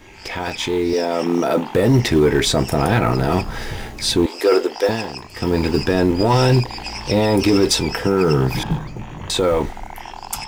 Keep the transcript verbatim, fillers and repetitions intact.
catch a, um, a bend to it or something, I don't know. So we go to the bend, come into the bend one, and give it some curves. So